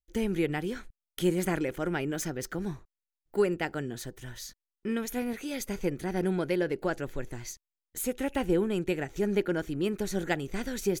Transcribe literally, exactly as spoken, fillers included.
¿Te embrionario? ¿Quieres darle forma y no sabes cómo? Cuenta con nosotros. Nuestra energía está centrada en un modelo de cuatro fuerzas. Se trata de una integración de conocimientos organizados y